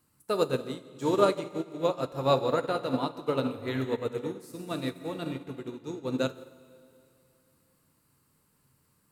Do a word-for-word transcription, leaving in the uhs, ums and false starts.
ವಾಸ್ತವದಲ್ಲಿ ಜೋರಾಗಿ ಕೂಗುವ ಅಥವಾ ಒರಟಾದ ಮಾತುಗಳನ್ನು ಹೇಳುವ ಬದಲು ಸುಮ್ಮನೆ ಫೋನನ್ನಿಟ್ಟು ಬಿಡುವುದು ಒಂದರ್ಥ.